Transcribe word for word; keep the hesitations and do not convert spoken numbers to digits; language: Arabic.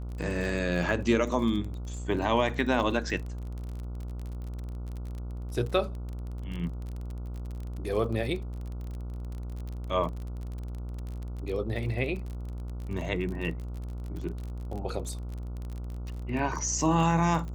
أه هدي رقم في الهوا كده، هقول لك ستة. ستة مم. جواب نهائي. اه جواب نهائي نهائي. نهائي نهائي. هم خمسة. يا خسارة.